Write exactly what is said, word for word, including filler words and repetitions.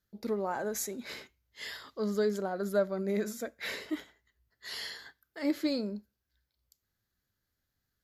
outro lado, assim. Os dois lados da Vanessa. Enfim.